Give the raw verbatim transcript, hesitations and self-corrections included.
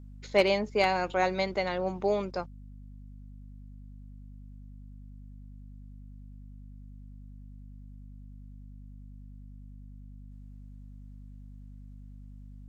diferencia realmente en algún punto.